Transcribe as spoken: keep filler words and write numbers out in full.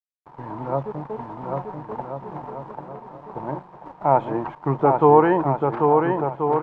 Grazie, grazie, grazie, grazie. Ah sì, scrutatori, scrutatori, scrutatori.